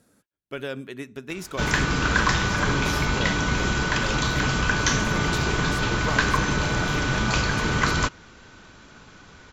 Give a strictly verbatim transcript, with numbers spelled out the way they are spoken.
But um, it, but these guys.